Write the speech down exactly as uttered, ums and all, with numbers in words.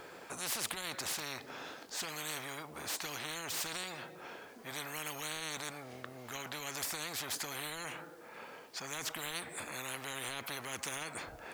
This is great to see so many of you still here, sitting. You didn't run away, you didn't go do other things, you're still here. So that's great, and I'm very happy about that.